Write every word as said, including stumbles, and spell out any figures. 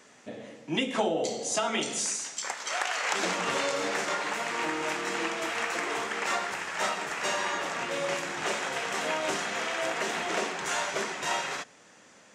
Nicole Samitz.